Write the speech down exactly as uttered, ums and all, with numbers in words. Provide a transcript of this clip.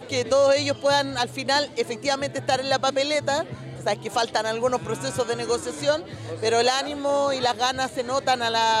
Que todos ellos puedan al final efectivamente estar en la papeleta. Sabes que faltan algunos procesos de negociación, pero el ánimo y las ganas se notan a la